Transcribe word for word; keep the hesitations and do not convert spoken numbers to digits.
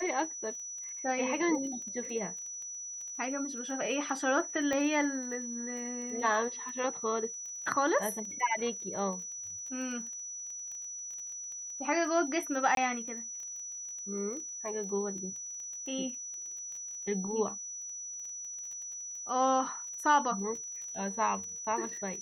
اكتر. هي طيب حاجة من مش بتشوفيها. حاجة مش بشوفها، ايه حشرات اللي هي ال... ال... لا مش حشرات خالص. خالص. اسهل عليكي اه. مم. دي حاجة جوه الجسم بقى يعني كده. مم. حاجة جوه الجسم. ايه الجوع. اه صعبة. مم. اه صعب صعبة شوية.